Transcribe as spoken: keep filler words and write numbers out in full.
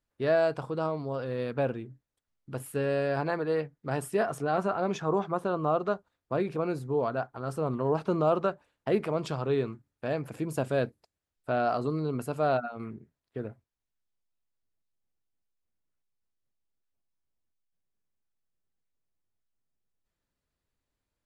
يا تاخدها مو- آه، بري. بس آه، هنعمل ايه؟ ما هي السياحه اصل انا مثلا انا مش هروح مثلا النهارده وهيجي كمان اسبوع، لا انا مثلا لو رحت النهارده هيجي كمان شهرين، فاهم؟ ففي مسافات، فاظن المسافه آم، كده.